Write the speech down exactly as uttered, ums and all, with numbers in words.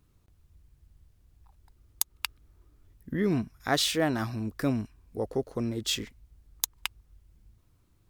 Wim ahyerɛn ahomeka mu wɔ koko no ekyir.